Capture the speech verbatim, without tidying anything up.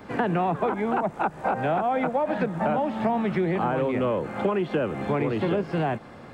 No, you... No, you... What was the most homers you hit in one year? I don't know. twenty-seven. twenty-seven. twenty-seven. Listen to that.